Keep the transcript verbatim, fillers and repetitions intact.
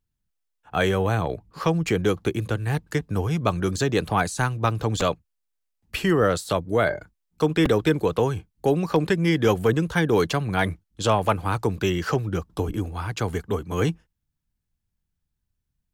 A O L không chuyển được từ Internet kết nối bằng đường dây điện thoại sang băng thông rộng. Pure Software, công ty đầu tiên của tôi, cũng không thích nghi được với những thay đổi trong ngành do văn hóa công ty không được tối ưu hóa cho việc đổi mới.